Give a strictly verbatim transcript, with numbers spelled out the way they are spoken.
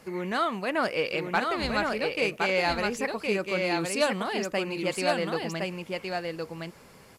No, bueno, eh, en parte me bueno, imagino que, que habréis acogido con ilusión, ¿no? Esta iniciativa del documento.